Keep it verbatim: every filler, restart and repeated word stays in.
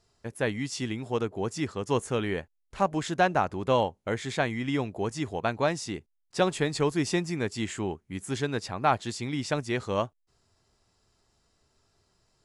在于其灵活的国际合作策略，它不是单打独斗，而是善于利用国际伙伴关系，将全球最先进的技术与自身的强大执行力相结合。